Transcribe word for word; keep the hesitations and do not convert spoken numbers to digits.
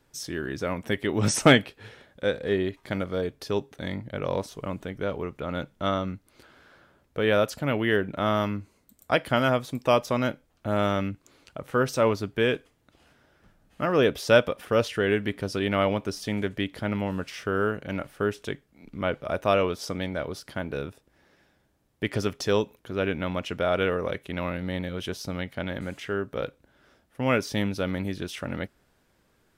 series. I don't think it was like a, a kind of a tilt thing at all, so I don't think that would have done it. Um, but yeah, that's kind of weird. Um, I kind of have some thoughts on it. Um, at first I was a bit, not really upset, but frustrated because, you know, I want the scene to be kind of more mature, and at first it, my, I thought it was something that was kind of because of tilt, because I didn't know much about it, or like, you know what I mean? It was just something kind of immature, but from what it seems, I mean, he's just trying to make